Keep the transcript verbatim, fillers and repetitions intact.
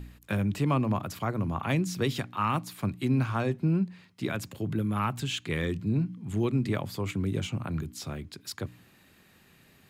Ähm, Thema Nummer, als Frage Nummer eins. Welche Art von Inhalten, die als problematisch gelten, wurden dir auf Social Media schon angezeigt? Es gab